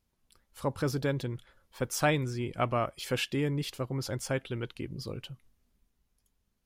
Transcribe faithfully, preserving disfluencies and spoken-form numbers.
Frau Präsidentin, verzeihen Sie, aber ich verstehe nicht, warum es ein Zeitlimit geben sollte.